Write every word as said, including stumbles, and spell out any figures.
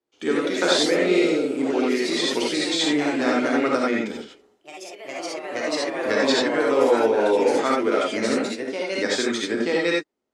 Τι θα σημαίνει η πολυεθνική υποστήριξη για μηχανήματα Mainter. Γιατί σε επίπεδο hardware, ας πούμε, για service και τέτοια είναι